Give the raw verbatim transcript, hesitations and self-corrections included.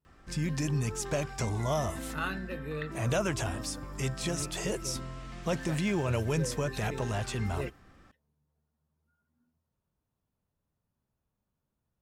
You didn't expect to love. And other times, it just hits. Like the view on a windswept Appalachian mountain.